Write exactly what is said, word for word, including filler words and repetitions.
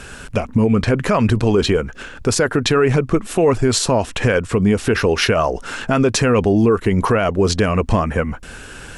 That moment had come to Politian. The secretary had put forth his soft head from the official shell, and the terrible lurking crab was down upon him.